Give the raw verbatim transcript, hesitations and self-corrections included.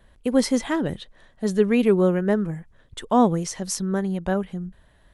It was his habit, as the reader will remember, to always have some money about him.